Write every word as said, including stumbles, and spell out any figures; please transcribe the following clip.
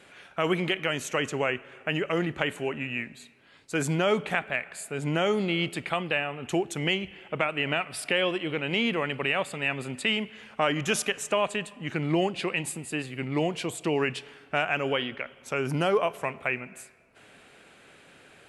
Uh, we can get going straight away, and you only pay for what you use. So there's no CapEx. There's no need to come down and talk to me about the amount of scale that you're going to need or anybody else on the Amazon team. Uh, you just get started. You can launch your instances. You can launch your storage, uh, and away you go. So there's no upfront payments.